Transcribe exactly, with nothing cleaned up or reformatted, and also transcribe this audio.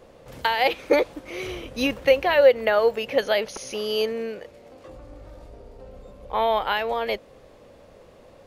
I you'd think I would know because I've seen. Oh, I wanted